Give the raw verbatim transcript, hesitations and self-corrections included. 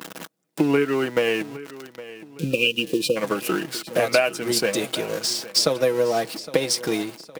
literally made ninety percent of her threes, and that's insane. Ridiculous. So they were like, basically,